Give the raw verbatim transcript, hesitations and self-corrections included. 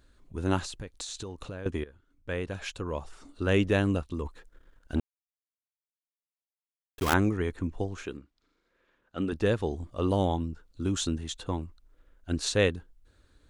with an aspect still cloudier, bade Ashtaroth lay down that look, and to angrier compulsion. And the devil, alarmed, loosened his tongue, and said,